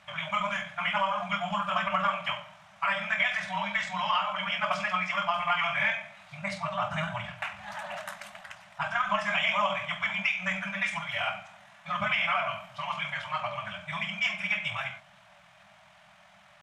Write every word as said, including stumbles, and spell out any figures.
இப்படி உங்களுக்கு வந்து நம்ம என்ன வாங்குறோம் உங்களுக்கு ஒவ்வொரு வாய்ப்பு மட்டும் தான் முக்கியம். ஆனா இந்த கேட்ரி ஸ்கூலோ இங்கிலீஷ் ஸ்கூலோ ஆறு மணி என்ன பர்சன்டேஜ் வாங்கி எவ்வளவு பாஸ் பண்றாங்க வந்து இங்கிலீஷ் ஸ்கூல்ல அத்தனை பேர் போறீங்க. அத்தனை பேர் போறீங்க ஐயா எவ்வளவு வருது எப்ப இந்த இந்த இந்த இங்கிலீஷ் ஸ்கூல் இல்லையா இதோட பேர் என்ன சொல்ல சொல்லி பேச சொன்னா பார்க்க மாட்டேன். இது வந்து இந்தியன் கிரிக்கெட் டீம் மாதிரி